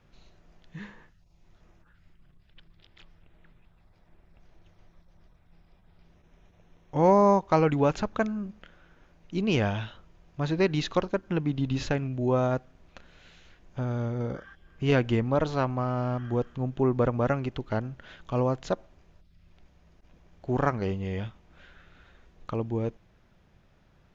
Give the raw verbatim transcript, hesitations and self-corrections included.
Oh, kalau di WhatsApp kan ini ya. Maksudnya Discord kan lebih didesain buat eh iya gamer sama buat ngumpul bareng-bareng gitu kan. Kalau WhatsApp kurang kayaknya ya. Kalau buat